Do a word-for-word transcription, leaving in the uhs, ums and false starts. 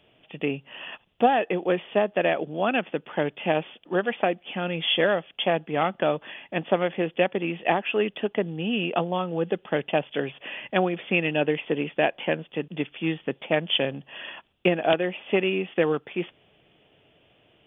custody. But it was said that at one of the protests, Riverside County Sheriff Chad Bianco and some of his deputies actually took a knee along with the protesters. And we've seen in other cities that tends to diffuse the tension. In other cities, there were peaceful